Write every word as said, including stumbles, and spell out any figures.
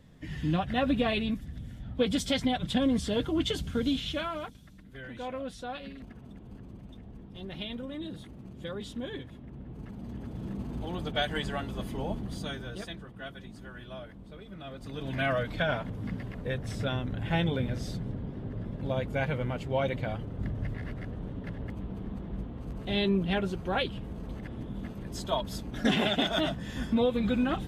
Not navigating. We're just testing out the turning circle, which is pretty sharp. Very sharp. I've got to say. And the handling is very smooth. All of the batteries are under the floor, so the yep. centre of gravity is very low. So even though it's a little narrow car, its um, handling is like that of a much wider car. And how does it brake? It stops. More than good enough?